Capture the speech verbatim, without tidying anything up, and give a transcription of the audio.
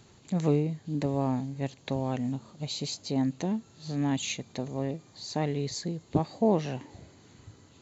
Вы два виртуальных ассистента, значит вы с Алисой похожи.